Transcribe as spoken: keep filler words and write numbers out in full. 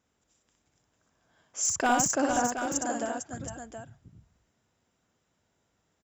сказка краснодар